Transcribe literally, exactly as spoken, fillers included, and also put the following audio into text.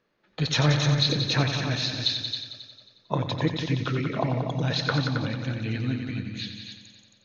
The Titans and Titanesses are depicted in Greek art less commonly than the Olympians.